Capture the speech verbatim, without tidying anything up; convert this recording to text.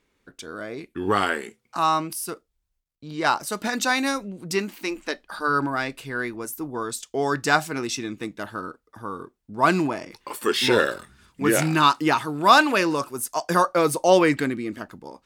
character, right? Right. Um. So, yeah. So Pangina didn't think that her Mariah Carey was the worst, or definitely she didn't think that her her runway for sure was yeah. not. Yeah, her runway look was her was always going to be impeccable.